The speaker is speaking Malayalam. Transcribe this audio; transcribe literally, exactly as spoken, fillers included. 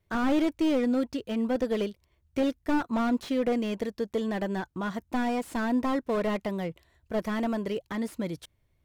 ആയിരത്തി എഴുന്നൂറ്റി എൺപതുകളിൽ തിൽക മാംഝിയുടെ നേതൃത്വത്തിൽ നടന്ന മഹത്തായ സാന്താൾ പോരാട്ടങ്ങൾ പ്രധാനമന്ത്രി അനുസ്മരിച്ചു.